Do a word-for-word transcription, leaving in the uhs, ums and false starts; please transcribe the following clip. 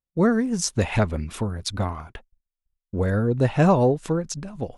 Where is the heaven for its God? Where the hell for its devil?